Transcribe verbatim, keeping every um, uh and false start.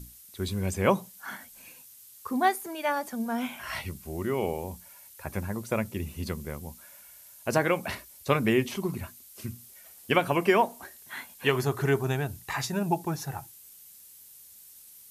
조심히 가세요. 고맙습니다, 정말. 아이, 뭐려. 같은 한국 사람끼리 이 정도야 뭐. 아, 자, 그럼 저는 내일 출국이라 이만 가볼게요. 여기서 그를 보내면 다시는 못 볼 사람.